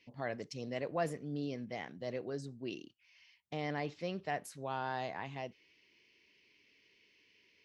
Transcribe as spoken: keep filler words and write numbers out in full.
part of the team, that it wasn't me and them, that it was we. And I think that's why I had